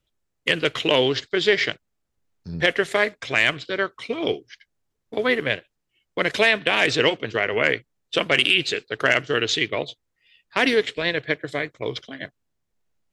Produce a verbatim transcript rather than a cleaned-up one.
in the closed position. Mm. Petrified clams that are closed. Well, wait a minute. When a clam dies, it opens right away. Somebody eats it, the crabs or the seagulls. How do you explain a petrified closed clam?